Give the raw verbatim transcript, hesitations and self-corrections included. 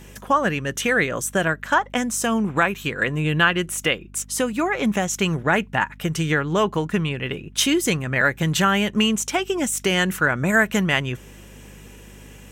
Quality materials that are cut and sewn right here in the United States. So you're investing right back into your local community. Choosing American Giant means taking a stand for American manufacturing.